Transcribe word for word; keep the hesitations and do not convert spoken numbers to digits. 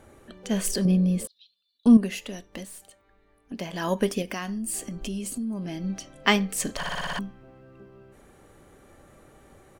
dass du in den nächsten Minuten ungestört bist und erlaube dir ganz in diesen Moment einzutauchen.